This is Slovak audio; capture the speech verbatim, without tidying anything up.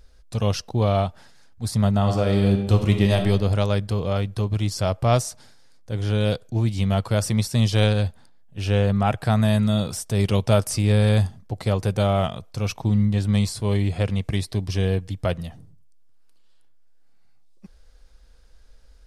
trošku a musí mať naozaj dobrý deň, aby odohral aj, do, aj dobrý zápas. Takže uvidíme. Ako ja si myslím, že, že Markkanen z tej rotácie, pokiaľ teda trošku nezmení svoj herný prístup, že vypadne.